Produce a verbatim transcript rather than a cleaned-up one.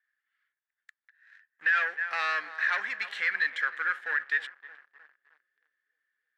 Now, um, how he became an interpreter for indigenous...